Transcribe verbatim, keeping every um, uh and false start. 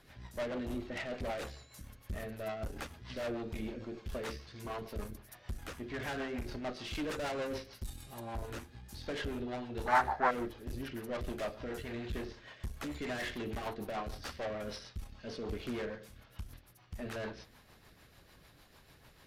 right underneath the headlights, and uh, that will be a good place to mount them. If you're handling some Matsushita ballast, um, especially the one with the long cord, which is usually roughly about thirteen inches, you can actually mount the ballast as far as, as over here, and then